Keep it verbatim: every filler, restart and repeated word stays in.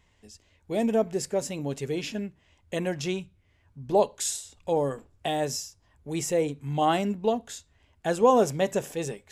We ended up discussing motivation, energy, blocks, or as we say, mind blocks, as well as metaphysics.